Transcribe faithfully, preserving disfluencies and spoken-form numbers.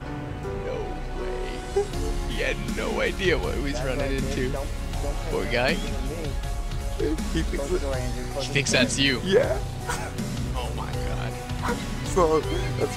No way. He had no idea what he was That's running right, into. Don't, don't Poor guy. He thinks, he thinks that's you. Yeah. Oh my god. So, that's